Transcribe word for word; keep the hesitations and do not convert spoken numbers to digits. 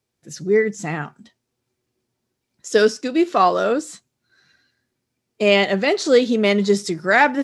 this weird sound. So Scooby follows, and eventually he manages to grab the